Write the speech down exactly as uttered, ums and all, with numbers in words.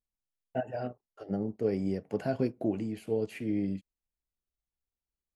大家可能对，也不太会鼓励说去